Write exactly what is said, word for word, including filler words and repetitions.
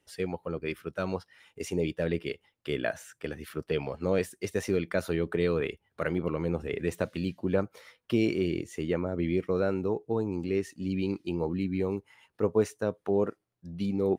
hacemos, con lo que disfrutamos, es inevitable que, que, las, que las disfrutemos, ¿no? Es, este ha sido el caso, yo creo, de, para mí por lo menos, de, de esta película, que eh, se llama Vivir Rodando, o en inglés Living in Oblivion, propuesta por Dino